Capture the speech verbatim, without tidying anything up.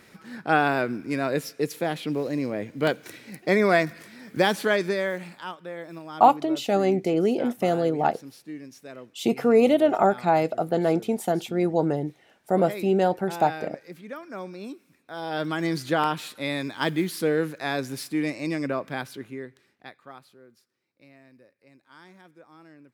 Um, you know, it's it's fashionable anyway. But anyway, that's right there, out there in the lobby. Often showing daily and family life. She created an archive of the nineteenth century woman from a female perspective. Uh, if you don't know me, uh, my name's Josh, and I do serve as the student and young adult pastor here at Crossroads. And and I have the honor and the